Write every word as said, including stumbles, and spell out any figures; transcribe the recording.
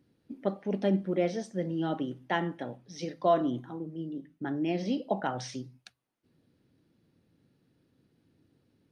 Pot portar impureses de niobi, tàntal, zirconi, alumini, magnesi o calci.